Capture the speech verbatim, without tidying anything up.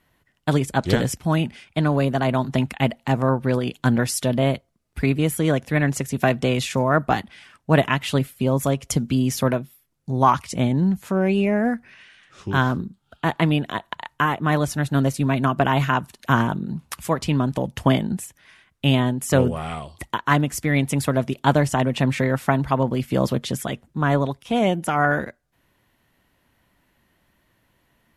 at least up yeah. to this point, in a way that I don't think I'd ever really understood it previously. Like three hundred sixty-five days, sure, but what it actually feels like to be sort of locked in for a year. Oof. Um, I, I mean, I, I, my listeners know this, you might not, but I have um, fourteen-month-old twins. And so oh, wow. I'm experiencing sort of the other side, which I'm sure your friend probably feels, which is like my little kids are